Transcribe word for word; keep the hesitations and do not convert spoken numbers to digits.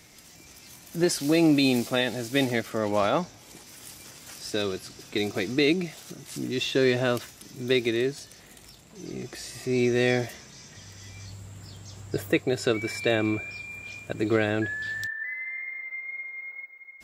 This wing bean plant has been here for a while, so it's getting quite big. Let me just show you how big it is. You can see there the thickness of the stem at the ground.